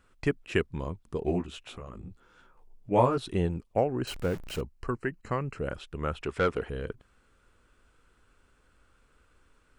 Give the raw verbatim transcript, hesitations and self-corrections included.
Tip Chipmunk, the oldest son, was in all respects a perfect contrast to Master Featherhead.